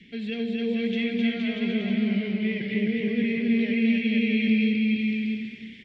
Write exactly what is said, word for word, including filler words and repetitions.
زوجنا